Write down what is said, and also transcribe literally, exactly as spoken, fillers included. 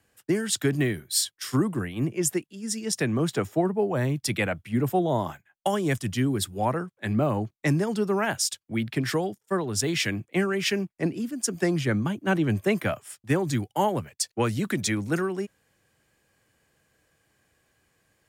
There's good news. TruGreen is the easiest and most affordable way to get a beautiful lawn. All you have to do is water and mow, and they'll do the rest. Weed control, fertilization, aeration, and even some things you might not even think of. They'll do all of it, while you can do literally